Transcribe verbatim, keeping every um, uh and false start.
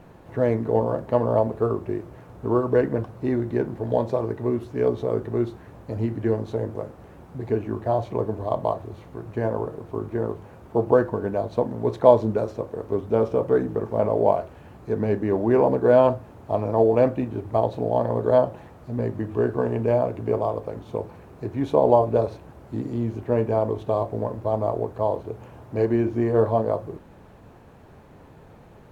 train going around, coming around the curve to you. The rear brakeman, he would get from one side of the caboose to the other side of the caboose, and he'd be doing the same thing, because you were constantly looking for hot boxes, for generator, for generator, for brake working down, something, what's causing dust up there. If there's dust up there, you better find out why. It may be a wheel on the ground, on an old empty, just bouncing along on the ground. It may be brake ringing down. It could be a lot of things. So if you saw a lot of dust, you ease the train down to a stop and went and found out what caused it. Maybe it's the air hung up.